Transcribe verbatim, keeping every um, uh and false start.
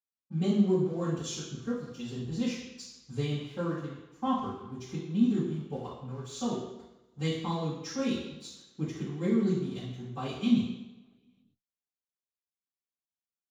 Men were born to certain privileges and positions. They inherited property which could neither be bought nor sold. They followed trades which could rarely be entered by any.